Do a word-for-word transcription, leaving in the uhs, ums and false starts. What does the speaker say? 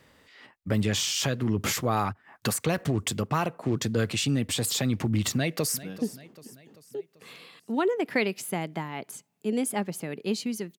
będziesz szedł lub szła do sklepu, czy do parku, czy do jakiejś innej przestrzeni publicznej, to... One of the critics said that in this episode, issues of